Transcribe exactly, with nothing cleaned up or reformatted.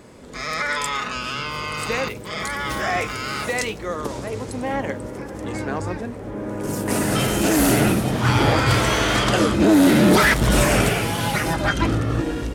Steady. Hey, steady, girl. Hey, what's the matter? You smell something?